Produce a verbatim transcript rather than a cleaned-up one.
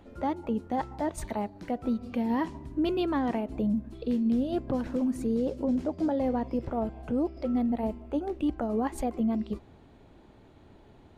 dan tidak terskrap. Ketiga, minimal rating. Ini berfungsi untuk melewati produk dengan rating di bawah settingan kita.